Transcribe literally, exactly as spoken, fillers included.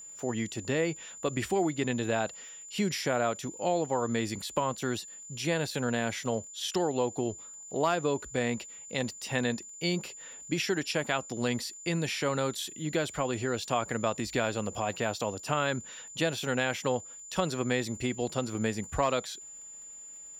for you today. But before we get into that, huge shout out to all of our amazing sponsors, Janus International, Store Local, Live Oak Bank, and Tenant Incorporated. Be sure to check out the links in the show notes. You guys probably hear us talking about these guys on the podcast all the time. Janus International, tons of amazing people, tons of amazing products.